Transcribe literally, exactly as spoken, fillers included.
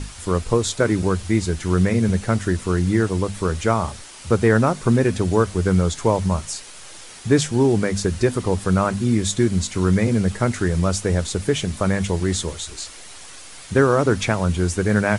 for a post-study work visa to remain in the country for a year to look for a job, but they are not permitted to work within those twelve months. This rule makes it difficult for non-E U students to remain in the country unless they have sufficient financial resources. There are other challenges that international